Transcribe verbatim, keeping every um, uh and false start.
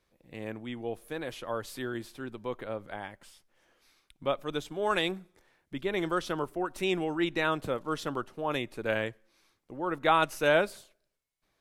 and we will finish our series through the book of Acts. But for this morning, beginning in verse number fourteen, we'll read down to verse number twenty today. The Word of God says,